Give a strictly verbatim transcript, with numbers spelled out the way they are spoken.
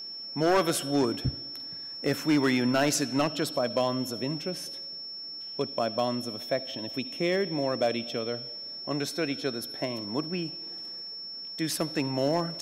More of us would if we were united not just by bonds of interest, but by bonds of affection. If we cared more about each other, understood each other's pain, would we do something more